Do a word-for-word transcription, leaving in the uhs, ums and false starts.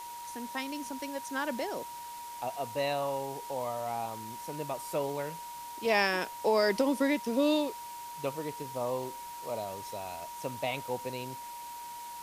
and finding something that's not a bill. A, a bill or um, something about solar. Yeah, or don't forget to vote. Don't forget to vote. What else? Uh, some bank opening.